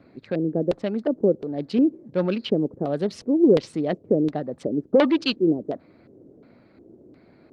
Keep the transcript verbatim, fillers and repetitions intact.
ჩვენი გადაცემის და ფორტუნა ჯი, რომელიც შემოგთავაზებს სრულ ვერსიას ჩვენი გადაცემის. გოგი ჭიტინაძე.